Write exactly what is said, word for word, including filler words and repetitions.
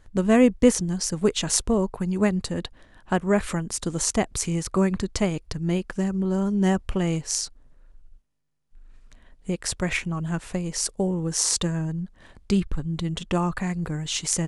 The very business of which I spoke when you entered had reference to the steps he is going to take to make them learn their place." The expression on her face, always stern, deepened into dark anger as she said